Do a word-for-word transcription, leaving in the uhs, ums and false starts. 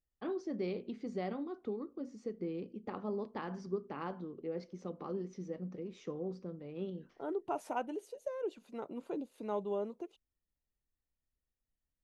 Era um C D e fizeram uma tour com esse C D e tava lotado, esgotado. Eu acho que em São Paulo eles fizeram três shows também. Ano passado eles fizeram, tipo, final- não foi no final do ano, teve.